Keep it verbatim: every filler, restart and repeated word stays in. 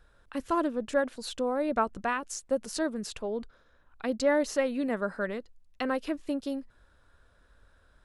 I thought of a dreadful story about the bats that the servants told. I dare say you never heard it, and I kept thinking,